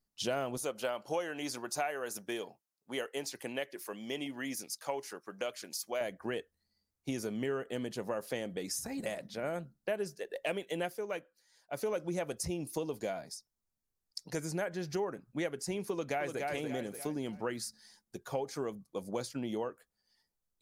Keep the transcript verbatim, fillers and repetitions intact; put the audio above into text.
John, what's up, John? Poyer needs to retire as a Bill. We are interconnected for many reasons: culture, production, swag, grit. He is a mirror image of our fan base. Say that, John. That is, I mean, and I feel like I feel like we have a team full of guys, because it's not just Jordan. We have a team full of guys full of that guys, came guys, in and fully embraced the culture of, of Western New York.